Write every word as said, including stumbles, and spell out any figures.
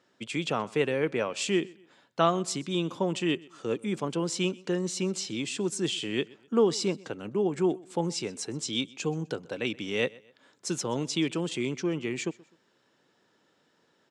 局长费雷尔表示，当疾病控制和预防中心更新其数字时，落线可能落入风险层级中等的类别。自从七月中旬住院人数